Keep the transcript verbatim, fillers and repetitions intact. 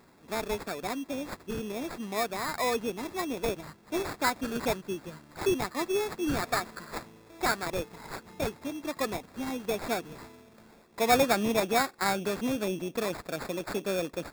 Ir a restaurantes, cines, moda o llenar la nevera. Es fácil y sencillo, sin agobios ni atascos. Camaretas, el centro comercial de Soria. Que vale, mira ya al dos mil veintitrés tras el éxito del que